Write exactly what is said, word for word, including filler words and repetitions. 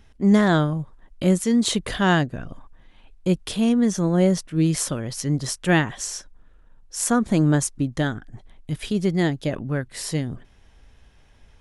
Now, as in Chicago, it came as a last resource in distress. Something must be done if he did not get work soon.